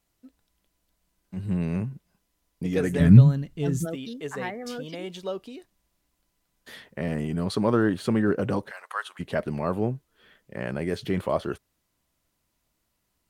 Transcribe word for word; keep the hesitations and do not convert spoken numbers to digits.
Mm-hmm. Yet again, their villain is the is a teenage Loki. And you know, some other some of your adult counterparts would be Captain Marvel, and I guess Jane Foster.